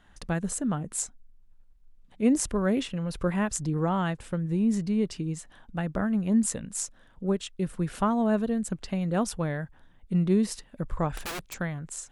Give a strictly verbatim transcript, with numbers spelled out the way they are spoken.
by the Semites. Inspiration was perhaps derived from these deities by burning incense, which, if we follow evidence obtained elsewhere, induced a prophetic trance.